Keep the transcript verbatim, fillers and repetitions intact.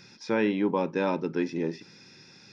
sai juba teada tõsiasi.